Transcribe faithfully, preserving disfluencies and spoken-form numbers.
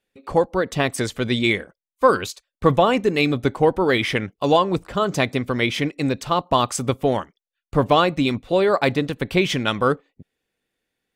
Corporate taxes for the year. First, provide the name of the corporation along with contact information in the top box of the form. Provide the employer identification number,